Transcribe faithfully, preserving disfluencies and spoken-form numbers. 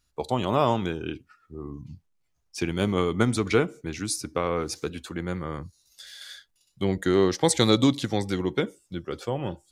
Pourtant, il y en a, hein, mais euh, c'est les mêmes, euh, mêmes objets, mais juste, c'est pas, c'est pas du tout les mêmes. euh. Donc, euh, je pense qu'il y en a d'autres qui vont se développer, des plateformes.